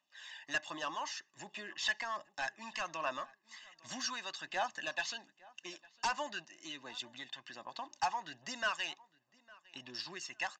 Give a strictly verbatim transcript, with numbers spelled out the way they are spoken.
La première manche, vous piochez, chacun a une carte dans la main, vous jouez votre carte, la personne, et avant de, et ouais, j'ai oublié le truc plus important, avant de démarrer et de jouer ses cartes,